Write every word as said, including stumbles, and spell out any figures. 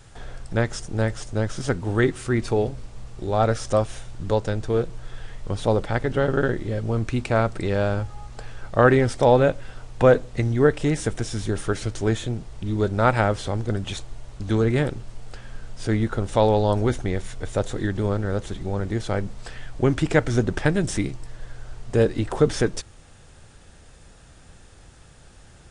Next, next, next. This is a great free tool. A lot of stuff built into it. You install the packet driver, yeah, WinPcap, yeah. Already installed it. But in your case, if this is your first installation, you would not have, so I'm going to just do it again. So you can follow along with me if, if that's what you're doing or that's what you want to do. So I, WinPcap is a dependency that equips it